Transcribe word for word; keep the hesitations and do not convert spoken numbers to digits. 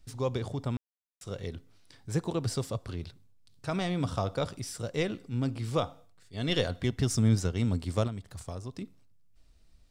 לפגוע באיכות המים בישראל. זה קורה בסוף אפריל. כמה ימים אחר כך, ישראל מגיבה, כפי הנראה, על פי פרסומים זרים, מגיבה למתקפה הזאת.